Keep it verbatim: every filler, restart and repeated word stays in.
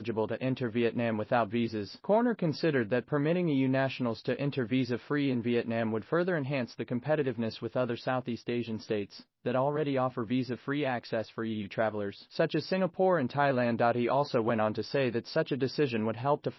eligible to enter Vietnam without visas. Corner considered that permitting E U nationals to enter visa-free in Vietnam would further enhance the competitiveness with other Southeast Asian states that already offer visa-free access for E U travelers, such as Singapore and Thailand. He also went on to say that such a decision would help to